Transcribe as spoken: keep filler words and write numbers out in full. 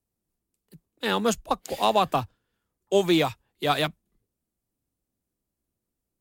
meidän on myös pakko avata ovia ja, ja